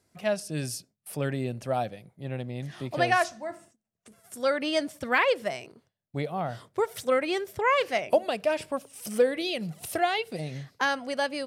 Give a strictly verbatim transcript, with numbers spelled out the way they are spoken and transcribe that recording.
podcast is flirty and thriving. You know what I mean? Because oh my gosh, we're f- flirty and thriving. We are. We're flirty and thriving. Oh my gosh, we're flirty and thriving. Um, we love you.